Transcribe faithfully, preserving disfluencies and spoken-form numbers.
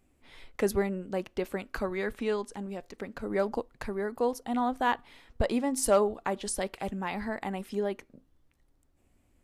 because we're in like different career fields and we have different career go- career goals and all of that. But even so, I just like admire her, and I feel like